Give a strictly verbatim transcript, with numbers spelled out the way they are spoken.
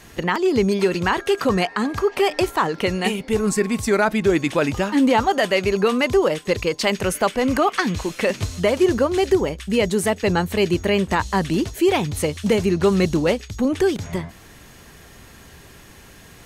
e le migliori marche come Hankook e Falken. E per un servizio rapido e di qualità andiamo da Devil Gomme due, perché centro stop and go Hankook. Devil Gomme due, via Giuseppe Manfredi trenta A B, Firenze. devil gomme due punto it.